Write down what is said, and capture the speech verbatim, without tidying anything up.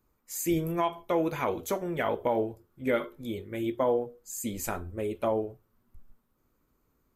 善惡到頭終有報，若然未報，時辰未到